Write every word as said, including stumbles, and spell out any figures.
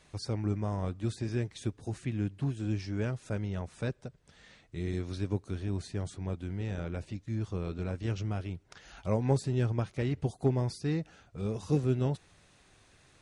Rassemblement diocésain qui se profile le douze juin, famille en fête. Et vous évoquerez aussi en ce mois de mai la figure de la Vierge Marie. Alors, Monseigneur Marcaillet, pour commencer, euh, revenons